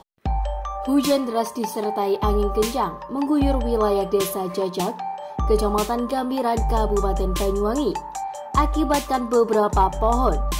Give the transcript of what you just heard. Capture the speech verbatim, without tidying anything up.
Hujan deras disertai angin kencang mengguyur wilayah Desa Jajak, Kecamatan Gambiran, Kabupaten Banyuwangi, akibatkan beberapa pohon